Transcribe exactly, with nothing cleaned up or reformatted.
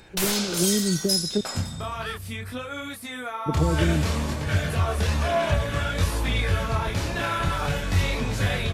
One win in San Francisco. But if you close your eyes, the program doesn't almost feel like nothing changed.